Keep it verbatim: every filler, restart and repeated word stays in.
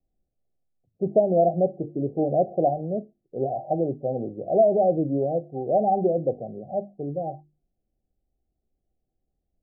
في ثانية راح مسك التليفون ادخل على النت الحاجة اللي بتعمل ازاي، الاقي بقى فيديوهات وانا عندي عدة كاملة ادخل بقى